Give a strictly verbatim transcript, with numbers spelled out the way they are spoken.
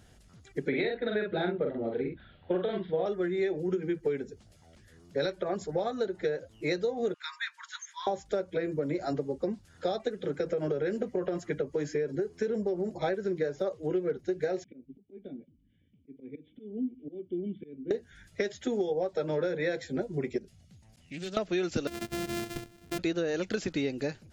இப்ப ஏற்கனவே பிளான் பண்ண மாதிரி புரோட்டான்ஸ் வால் வழியே ஊடுருவி போயிடுது. எலக்ட்ரான்ஸ் வால்ல இருக்க ஏதோ ஒரு கம்பியை பிடிச்சி ஃபாஸ்டா கிளைம் பண்ணி அந்த பக்கம் காத்துக்கிட்டு இருக்க தன்னோட ரெண்டு புரோட்டான்ஸ் கிட்ட போய் சேர்ந்து திரும்பவும் ஹைட்ரஜன் கேஸா உருவெடுத்து கேஸ் போயிட்டாங்க. இப்ப ஹெச் டூவும் ஓ டூவும் சேர்ந்து ஹெச் டூ ஓவா தன்னோட ரியாக்ஷனை முடிக்குது. இதுதான் ஃபியூல் செல். இது எலக்ட்ரிசிட்டி எங்க?